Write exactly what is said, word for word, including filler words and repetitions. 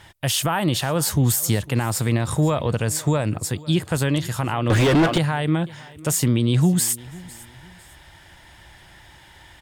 Ein Schwein ist auch ein Haustier, genauso wie eine Kuh oder ein Huhn. Also ich persönlich, ich habe auch noch Hühner daheim. Das sind meine Haustiere.